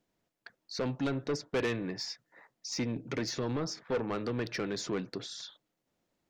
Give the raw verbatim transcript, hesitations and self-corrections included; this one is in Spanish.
Son plantas perennes, sin rizomas formando mechones sueltos.